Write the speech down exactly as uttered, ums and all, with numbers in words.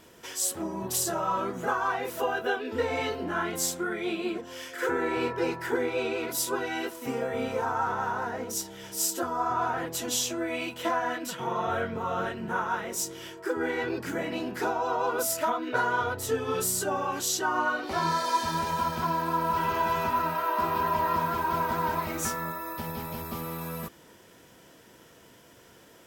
Spooks arrive for the midnight spree. Creepy creeps with eerie eyes start to shriek and harmonize. Grim grinning ghosts come out to socialize.